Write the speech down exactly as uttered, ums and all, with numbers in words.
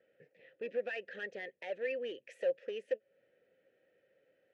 We provide content every week, so please subscribe.